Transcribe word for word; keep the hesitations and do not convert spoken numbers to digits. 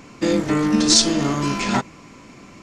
room to sit on.